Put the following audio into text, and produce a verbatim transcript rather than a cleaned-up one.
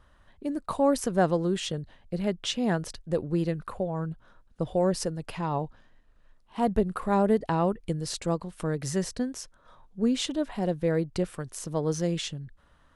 In the course of evolution, it had chanced that wheat and corn, the horse and the cow, had been crowded out in the struggle for existence, we should have had a very different civilization.